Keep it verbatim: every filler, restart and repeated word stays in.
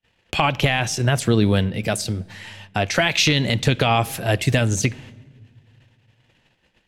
podcasts. And that's really when it got some uh, traction and took off. uh, two thousand six